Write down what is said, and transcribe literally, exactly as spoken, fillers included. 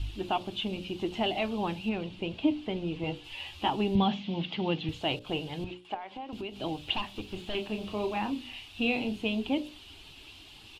this opportunity to tell everyone here in Saint Kitts and Nevis that we must move towards recycling. And we started with our plastic recycling program here in Saint Kitts.